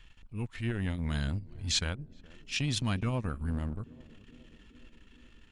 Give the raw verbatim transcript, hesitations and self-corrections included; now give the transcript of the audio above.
"Look here, young man," he said. "She's my daughter, remember?"